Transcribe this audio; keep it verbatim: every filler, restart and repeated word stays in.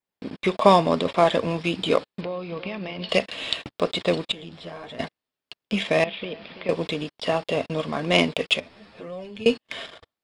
più comodo fare un video, voi ovviamente potete utilizzare i ferri che utilizzate normalmente, cioè più lunghi